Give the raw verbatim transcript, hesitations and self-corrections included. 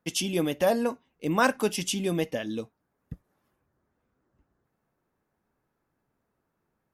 Cecilio Metello e Marco Cecilio Metello.